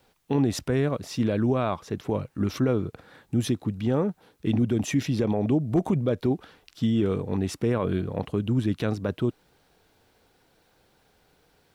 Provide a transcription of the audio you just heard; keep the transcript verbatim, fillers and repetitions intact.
On espère, si la Loire, cette fois, le fleuve, nous écoute bien et nous donne suffisamment d'eau, beaucoup de bateaux, qui, euh, on espère, euh, entre douze et quinze bateaux